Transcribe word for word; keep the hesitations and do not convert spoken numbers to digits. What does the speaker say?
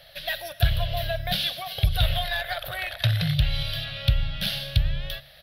Me gusta como le metí, hijo puta, con la repeat.